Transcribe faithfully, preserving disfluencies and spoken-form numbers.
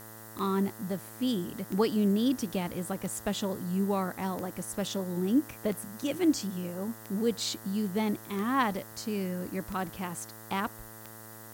on the feed. What you need to get is like a special U R L, like a special link that's given to you, which you then add to your podcast app